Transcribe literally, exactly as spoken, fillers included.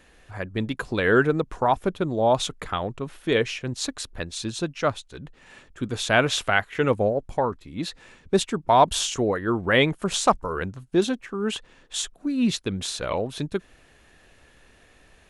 had been declared in the profit and loss account of fish and sixpences adjusted, to the satisfaction of all parties, Mister Bob Sawyer rang for supper, and the visitors squeezed themselves into